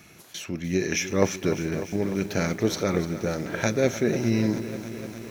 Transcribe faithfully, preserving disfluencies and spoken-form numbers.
سوریه اشراف داره، مورد تعرض قرار میدن. هدف این